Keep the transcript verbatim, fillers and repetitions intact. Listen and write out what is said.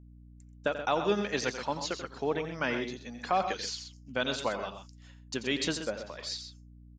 That album is a concert recording made in Caracas, Venezuela, De Vita's birthplace.